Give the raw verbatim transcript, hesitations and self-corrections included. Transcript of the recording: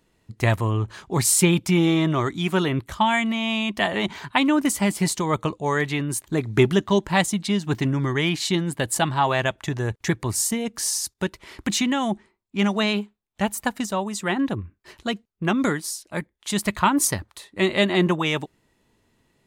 Devil or Satan or evil incarnate. I, I know this has historical origins, like biblical passages with enumerations that somehow add up to the triple six, but, but you know, in a way, that stuff is always random. Like, numbers are just a concept and, and, and a way of